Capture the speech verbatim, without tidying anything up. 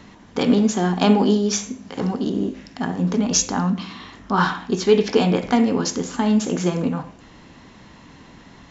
that means uh, M O E's M O E uh, internet is down. !wah! It's very difficult, and that time it was the science exam you know